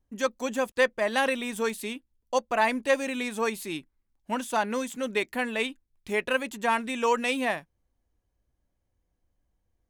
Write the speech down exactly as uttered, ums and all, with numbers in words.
ਜੋ ਕੁੱਝ ਹਫ਼ਤੇ ਪਹਿਲਾਂ ਰਿਲੀਜ਼ ਹੋਈ ਸੀ ਉਹ ਪ੍ਰਾਈਮ 'ਤੇ ਵੀ ਰਿਲੀਜ਼ ਹੋਈ ਸੀ! ਹੁਣ ਸਾਨੂੰ ਇਸ ਨੂੰ ਦੇਖਣ ਲਈ ਥੀਏਟਰ ਵਿੱਚ ਜਾਣ ਦੀ ਲੋੜ ਨਹੀਂ ਹੈ!